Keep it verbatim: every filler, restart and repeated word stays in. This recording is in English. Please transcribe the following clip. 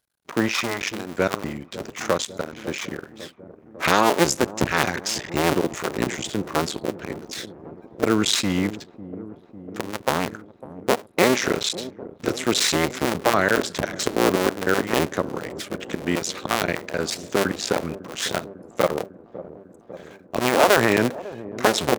appreciation and value to the trust beneficiaries. How is the tax handled for interest and principal payments that are received from the buyer? Well, interest that's received from the buyer is taxable at ordinary income rates, which can be as high as thirty-seven percent federal. On the other hand, principal